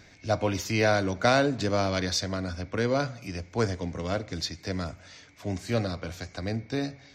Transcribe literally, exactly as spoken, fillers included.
La policía local lleva varias semanas de pruebas y después de comprobar que el sistema funciona perfectamente,